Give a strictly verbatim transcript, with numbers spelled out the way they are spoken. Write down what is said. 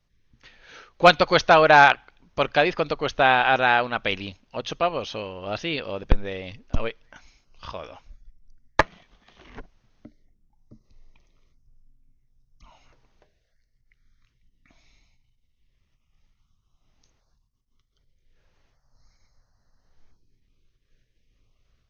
¿Cuánto cuesta ahora por Cádiz? ¿Cuánto cuesta ahora una peli? ¿Ocho pavos o así? ¿O depende? Uy, jodo.